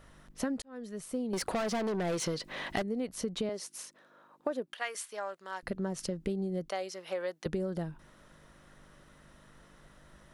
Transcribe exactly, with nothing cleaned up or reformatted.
Sometimes the scene is quite animated, and then it suggests what a place the old market must have been in the days of Herod the Builder.